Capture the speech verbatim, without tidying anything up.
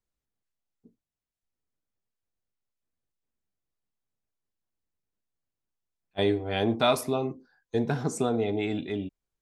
ايوه، يعني انت اصلا انت اصلا يعني